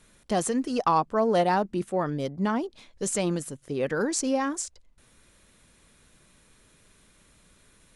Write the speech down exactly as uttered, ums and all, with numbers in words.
"Doesn't the opera let out before midnight, the same as the theaters?" he asked.